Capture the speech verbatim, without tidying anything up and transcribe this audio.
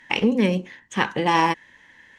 bản này, hoặc là